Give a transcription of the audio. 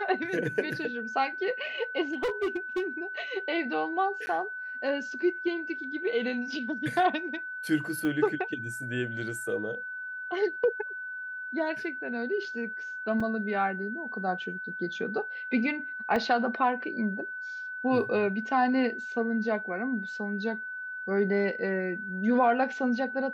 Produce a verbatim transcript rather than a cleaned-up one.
Evet, gitmeye çalışıyorum. Sanki ezan bittiğinde evde olmazsam, eee, Squid Game'deki gibi eğleneceğim yani. Türk usulü kül kedisi diyebiliriz sana. Gerçekten öyle. İşte, kısıtlamalı bir yerdeydim. O kadar çocukluk geçiyordu. Bir gün aşağıda parka indim. Hı Bu, hı. eee, bir tane salıncak var ama bu salıncak böyle, eee, yuvarlak salıncaklara